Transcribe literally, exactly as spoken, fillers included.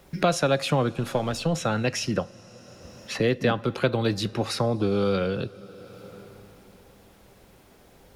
tu passes à l'action avec une formation, c'est un accident. C'est, t'es à peu près dans les dix pour cent de...